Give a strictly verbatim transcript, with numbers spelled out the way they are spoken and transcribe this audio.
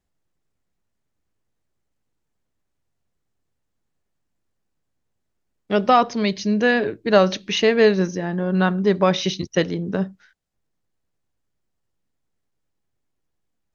Ya dağıtımı için de birazcık bir şey veririz yani. Önemli değil. Bahşiş niteliğinde.